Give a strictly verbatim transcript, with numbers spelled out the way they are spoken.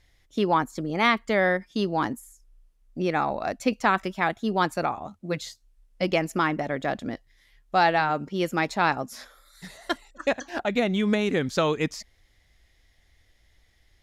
He wants to be an actor. He wants, you know, a TikTok account. He wants it all, which against my better judgment. But um, he is my child. Again, you made him, so it's